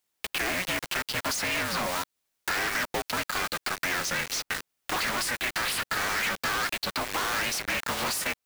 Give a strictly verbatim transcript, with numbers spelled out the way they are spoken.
Que é isso que você usou? É complicado também às vezes, porque você tenta ficar ajudando e tudo mais, e bem com você